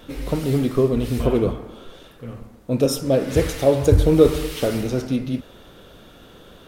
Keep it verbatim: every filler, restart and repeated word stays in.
kommt nicht um die Kurve, nicht im ja. Korridor. Genau. Und das mal sechstausendsechshundert Scheiben. Das heißt, die, die